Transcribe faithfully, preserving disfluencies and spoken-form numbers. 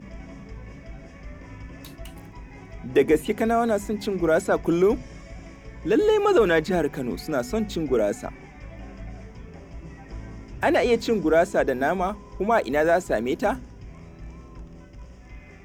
Da gaske Kanawa na son cin gurasa kullum? Lallai mazauna jihar Kano suna son cin gurasa. Ana iya cin gurasa da nama, kuma ina za a same ta?